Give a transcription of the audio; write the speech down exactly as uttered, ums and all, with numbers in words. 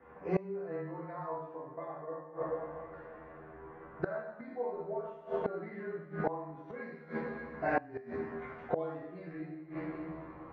in a good house from father, that people that watch television on the street, and it's quite easy